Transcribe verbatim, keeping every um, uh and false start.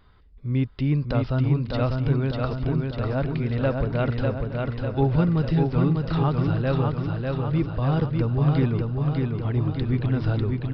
मी तीन तासांहून जास्त वेळ खपून तयार केलेला पदार्थ पदार्थ ओव्हन मध्ये जळून खाक झाल्यावर झाल्यावर मी पार दमून गेलो दमून गेलो आणि उद्विग्न झालो.